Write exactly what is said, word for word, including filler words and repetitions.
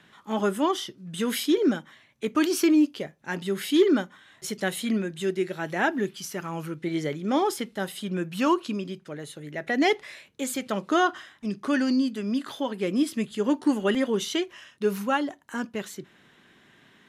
En revanche, biofilm est polysémique. Un biofilm, c'est un film biodégradable qui sert à envelopper les aliments. C'est un film bio qui milite pour la survie de la planète. Et c'est encore une colonie de micro-organismes qui recouvre les rochers de voiles imperceptibles.